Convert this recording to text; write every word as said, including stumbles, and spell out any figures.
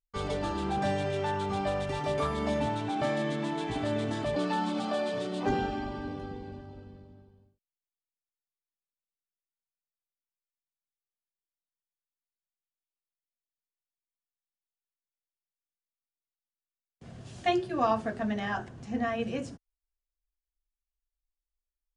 Thank you all for coming out tonight. It's